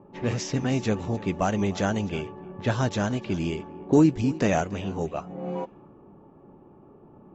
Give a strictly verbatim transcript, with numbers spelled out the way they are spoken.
रहस्यमय जगहों के बारे में जानेंगे जहां जाने के लिए कोई भी तैयार नहीं होगा।